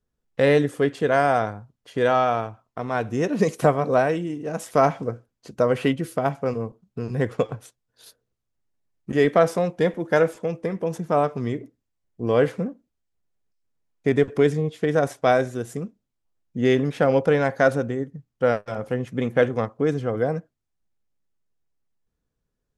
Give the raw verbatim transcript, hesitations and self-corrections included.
É, ele foi tirar, tirar a madeira, né, que tava lá e as farpas. Tava cheio de farpa no, no negócio. E aí passou um tempo, o cara ficou um tempão sem falar comigo. Lógico, né? E depois a gente fez as pazes assim. E aí ele me chamou pra ir na casa dele, pra, pra gente brincar de alguma coisa, jogar, né?